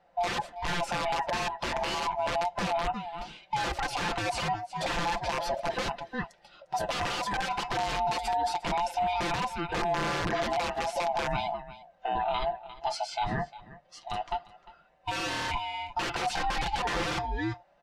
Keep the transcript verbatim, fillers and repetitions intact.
Posición,